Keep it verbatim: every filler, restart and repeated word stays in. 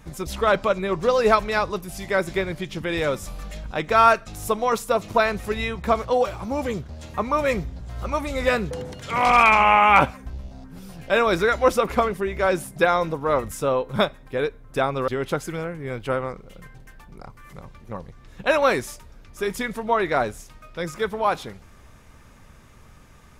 and subscribe button. It would really help me out. Love to see you guys again in future videos. I got some more stuff planned for you coming. Oh, wait, I'm moving. I'm moving. I'm moving again. Ah! Anyways, I got more stuff coming for you guys down the road. So, get it? Down the road. Do you have a truck simulator? You gonna drive on? No, no, ignore me. Anyways, stay tuned for more, you guys. Thanks again for watching.